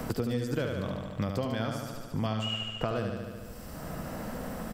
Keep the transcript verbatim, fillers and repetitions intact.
To nie jest drewno, natomiast masz talent.